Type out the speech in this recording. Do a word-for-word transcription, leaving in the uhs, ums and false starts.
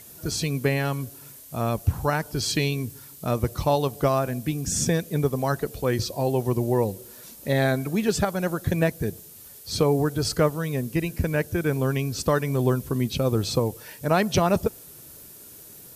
practicing B A M, uh, practicing uh, the call of God, and being sent into the marketplace all over the world. And we just haven't ever connected. So we're discovering and getting connected and learning, starting to learn from each other. So, and I'm Jonathan.